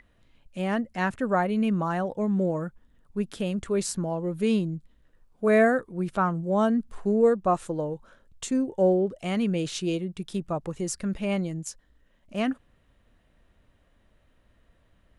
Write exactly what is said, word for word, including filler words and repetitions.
and after riding a mile or more, we came to a small ravine, where we found one poor buffalo, too old and emaciated to keep up with his companions, and